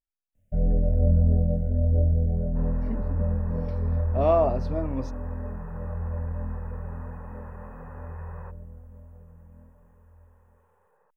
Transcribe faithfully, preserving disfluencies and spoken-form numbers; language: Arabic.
اه اسماء الممثل.